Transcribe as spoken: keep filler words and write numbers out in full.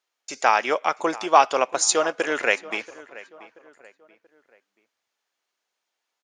Universitario ha coltivato la passione per il rugby.